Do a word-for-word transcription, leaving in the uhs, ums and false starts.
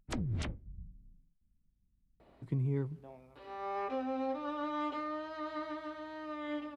You can hear